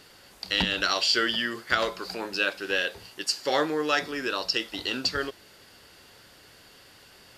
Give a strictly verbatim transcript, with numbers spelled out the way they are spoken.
and I'll show you how it performs after that. It's far more likely that I'll take the internal